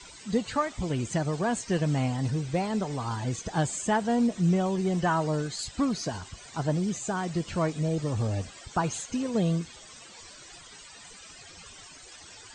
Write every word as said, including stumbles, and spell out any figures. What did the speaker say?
Detroit police have arrested a man who vandalized a seven million dollars spruce-up of an East Side Detroit neighborhood by stealing